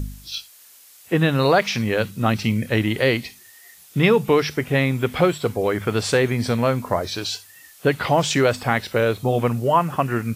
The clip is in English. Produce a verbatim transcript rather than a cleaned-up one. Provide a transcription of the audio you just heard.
In an election year, nineteen eighty-eight, Neil Bush became the poster boy for the savings and loan crisis that cost U S taxpayers more than one hundred